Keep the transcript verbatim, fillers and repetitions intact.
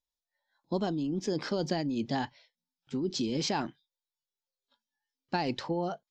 我把名字刻在你的竹节上。拜托，